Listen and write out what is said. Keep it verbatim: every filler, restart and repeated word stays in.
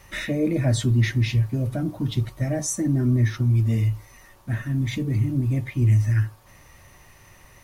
خیلی حسودیش میشه. قیافم کوچکتر از سنم نشون میده و همیشه به هم میگه پیرزن.